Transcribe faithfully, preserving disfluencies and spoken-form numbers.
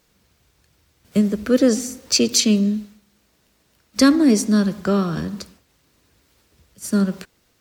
In the Buddha's teaching, Dhamma is not a God. It's not a